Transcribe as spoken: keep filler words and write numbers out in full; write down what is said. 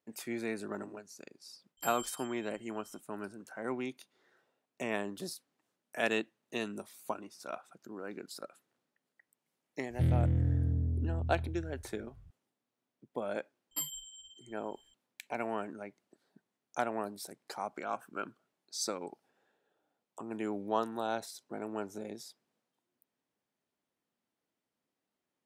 and Tuesdays are run on Wednesdays. Alex told me that he wants to film his entire week and just edit in the funny stuff, like the really good stuff. And I thought, you know, I can do that too, but, you know, I don't want to, like, I don't want to just, like, copy off of him. So, I'm going to do one last run on Wednesdays.